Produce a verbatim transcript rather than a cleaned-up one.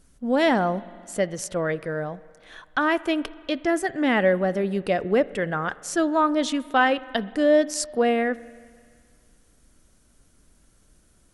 "Well," said the Story Girl, "I think it doesn't matter whether you get whipped or not, so long as you fight a good, square